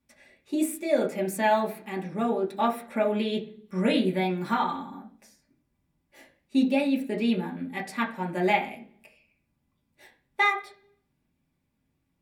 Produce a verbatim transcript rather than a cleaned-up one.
He stilled himself and rolled off Crowley, breathing hard. He gave the demon a tap on the leg. That